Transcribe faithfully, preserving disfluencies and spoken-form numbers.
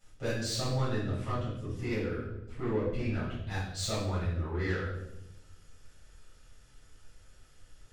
Then someone in the front of the theater threw a peanut at someone in the rear.